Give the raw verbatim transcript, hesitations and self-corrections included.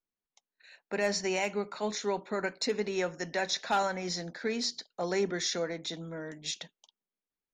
But as the agricultural productivity of the Dutch colonies increased, a labour shortage emerged.